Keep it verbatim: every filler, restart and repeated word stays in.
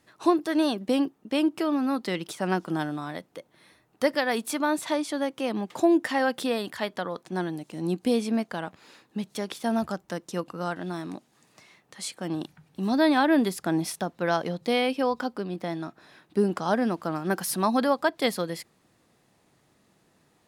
本当に 勉, 勉強のノートより汚くなるのあれって。だから一番最初だけもう今回は綺麗に書いたろうってなるんだけど、にページ目からめっちゃ汚かった記憶があるな。も確かに未だにあるんですかね、スタプラ予定表を書くみたいな文化あるのかな。なんかスマホで分かっちゃいそうです。